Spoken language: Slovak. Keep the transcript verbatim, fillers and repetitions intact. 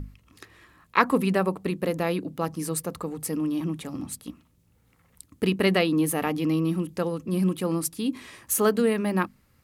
Ako výdavok pri predaji uplatní zostatkovú cenu nehnuteľnosti? Pri predaji nezaradenej nehnuteľnosti sledujeme na